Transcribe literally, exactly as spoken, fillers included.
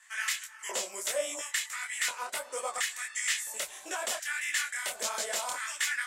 Muzeyi wa abadde bakakubadde isi ng'atakyalina gagaya.